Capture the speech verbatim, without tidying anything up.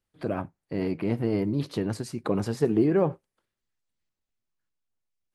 Zaratustra, eh, que es de Nietzsche. No sé si conoces el libro.